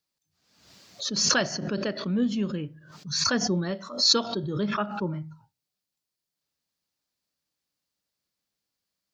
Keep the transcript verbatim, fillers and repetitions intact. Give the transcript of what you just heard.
Ce stress peut être mesuré au stressomètre, sorte de réfractomètre.